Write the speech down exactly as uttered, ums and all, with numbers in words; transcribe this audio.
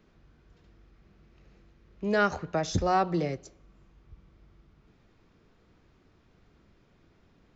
нахуй пошла блядь